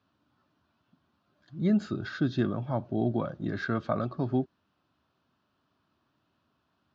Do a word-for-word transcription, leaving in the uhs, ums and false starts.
因此世界文化博物馆也是法兰克福